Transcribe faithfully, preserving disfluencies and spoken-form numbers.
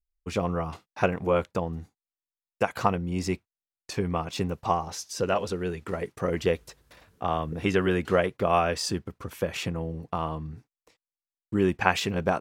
genre, hadn't worked on that kind of music too much in the past. So that was a really great project. Um, he's a really great guy, super professional, um, really passionate about